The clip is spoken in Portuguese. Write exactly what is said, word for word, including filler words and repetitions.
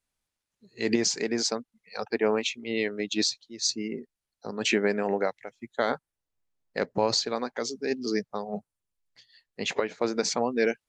Eles, eles an- anteriormente me, me disse que se eu não tiver nenhum lugar para ficar, eu posso ir lá na casa deles. Então, a gente pode fazer dessa maneira.